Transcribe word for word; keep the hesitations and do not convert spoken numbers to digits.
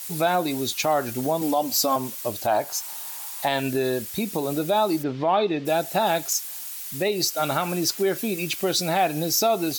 valley was charged one lump sum of tax, and the people in the valley divided that tax based on how many square feet each person had in his sadis